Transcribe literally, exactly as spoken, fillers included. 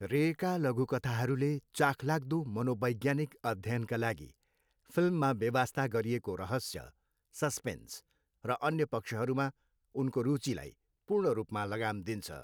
रेका लघुकथाहरूले चाखलाग्दो मनोवैज्ञानिक अध्ययनका लागि फिल्ममा बेवास्ता गरिएको रहस्य, सस्पेन्स र अन्य पक्षहरूमा उनको रुचिलाई पूर्ण रूपमा लगाम दिन्छ।